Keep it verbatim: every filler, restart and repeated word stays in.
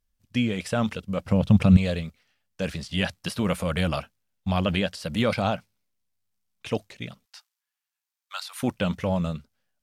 det exemplet och börja prata om planering där det finns jättestora fördelar. Om alla vet så här, vi gör så här. Klockrent. Men så fort den planen